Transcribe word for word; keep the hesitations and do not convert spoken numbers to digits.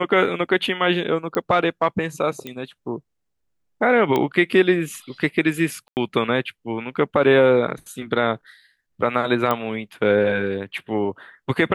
nunca, eu nunca tinha imagi- eu nunca parei pra pensar assim, né? Tipo, caramba, o que que eles, o que que eles escutam, né? Tipo, nunca parei assim pra para analisar muito, é, tipo, porque